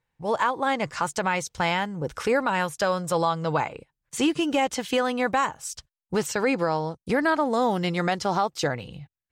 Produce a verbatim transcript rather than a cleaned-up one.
We'll outline a customized plan with clear milestones along the way, so you can get to feeling your best. With Cerebral, you're not alone in your mental health journey.